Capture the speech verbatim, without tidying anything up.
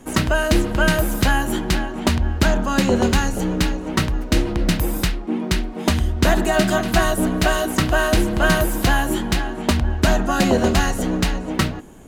Buzz, buzz, buzz. Bad boy, you're the best. Bad girl confess. Buzz, buzz, buzz, buzz. Bad boy, you're the best.